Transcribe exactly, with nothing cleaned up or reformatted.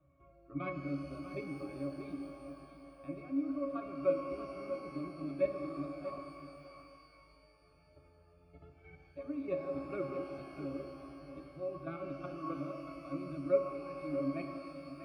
Reminds us painfully of these, and the unusual type of boat we must remove them from the bed of the Plymouth Pebble. Every year the progress is slow. It falls down the tidal river by means of ropes stretching from neck